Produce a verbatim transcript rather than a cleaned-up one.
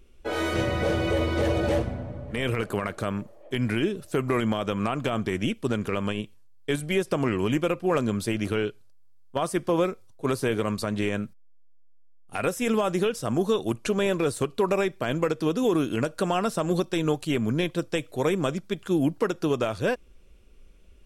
நேயர்களுக்கு வணக்கம். இன்று பிப்ரவரி மாதம் நான்காம் தேதி புதன்கிழமை. எஸ்பிஎஸ் தமிழ் ஒலிபரப்பு வழங்கும் செய்திகள். வாசிப்பவர் குலசேகரம் சஞ்சயன். அரசியல்வாதிகள் சமூக ஒற்றுமை என்ற சொற்றொடரை பயன்படுத்துவது ஒரு இணக்கமான சமூகத்தை நோக்கிய முன்னேற்றத்தை குறை மதிப்பிற்கு உட்படுத்துவதாக